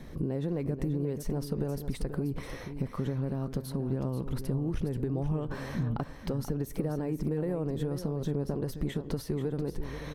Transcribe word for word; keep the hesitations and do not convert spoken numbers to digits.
Ne, že negativní věci na sobě, ale spíš takový, jako že hledá to, co udělal prostě hůř, než by mohl. A toho se vždycky dá najít miliony, že jo, samozřejmě tam jde spíš o to si uvědomit,